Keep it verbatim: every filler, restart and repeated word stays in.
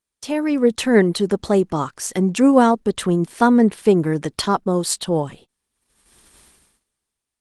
Terry returned to the playbox and drew out between thumb and finger the topmost toy.